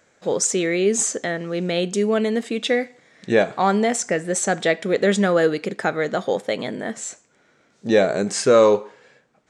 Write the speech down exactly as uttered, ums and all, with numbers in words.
whole series, and we may do one in the future. Yeah. On this, because the subject, there's no way we could cover the whole thing in this. Yeah, and so